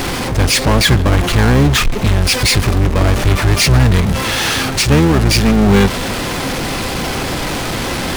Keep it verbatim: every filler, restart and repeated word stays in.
That's sponsored by Carriage and specifically by Patriots Landing. Today we're visiting with